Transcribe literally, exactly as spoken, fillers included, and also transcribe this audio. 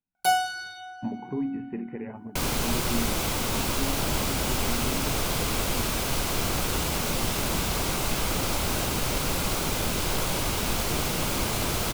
umukuru w'igisirikare yahamagaye